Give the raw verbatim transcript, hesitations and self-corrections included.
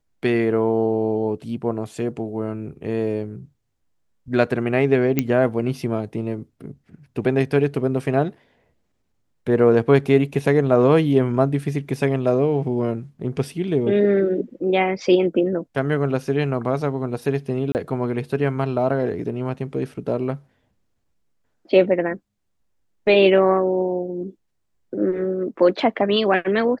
pero tipo, no sé, pues, weón, eh, la termináis de ver y ya es buenísima, tiene estupenda historia, estupendo final, pero después queréis que saquen la dos y es más difícil que saquen la dos, weón, es imposible, weón. Mm, ya, sí, entiendo. En cambio con las series no pasa, porque con las series tenéis la- como que la historia es más larga y tenéis más tiempo de disfrutarla. Sí, es verdad. Pero, mm, pucha, es que a mí igual me gusta.